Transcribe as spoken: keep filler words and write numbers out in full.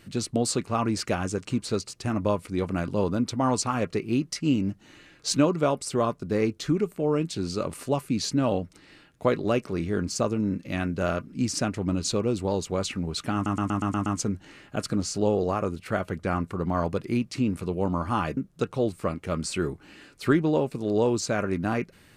just mostly cloudy skies. That keeps us to ten above for the overnight low. Then tomorrow's high up to eighteen. Snow develops throughout the day, two to four inches of fluffy snow, quite likely here in southern and uh, east central Minnesota, as well as western Wisconsin. That's going to slow a lot of the traffic down for tomorrow, but eighteen for the warmer high. The cold front comes through. Three below for the low Saturday night.